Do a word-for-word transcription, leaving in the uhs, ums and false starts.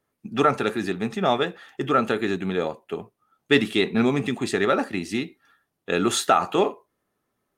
durante la crisi del ventinove e durante la crisi del duemilaotto. Vedi che nel momento in cui si arriva alla crisi, eh, lo Stato